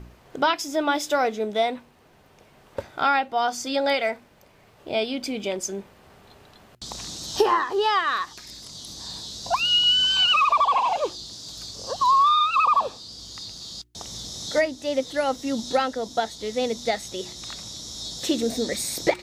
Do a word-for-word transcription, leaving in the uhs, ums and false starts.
The box is in my storage room then. Alright, boss. See you later. Yeah, you too, Jensen. Yeah, yeah! Great day to throw a few Bronco Busters, ain't it, Dusty? Teach them some respect.